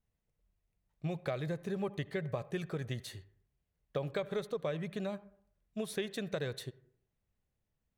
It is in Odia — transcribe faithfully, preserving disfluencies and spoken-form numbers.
ମୁଁ କାଲି ରାତିରେ ମୋ ଟିକେଟ୍ ବାତିଲ କରିଦେଇଛି। ଟଙ୍କା ଫେରସ୍ତ ପାଇବି କି ନା, ମୁଁ ସେଇ ଚିନ୍ତାରେ ଅଛି।